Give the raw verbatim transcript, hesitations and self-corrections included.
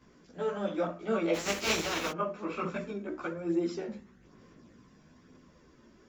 No, no, you're no exactly. You're not following the conversation.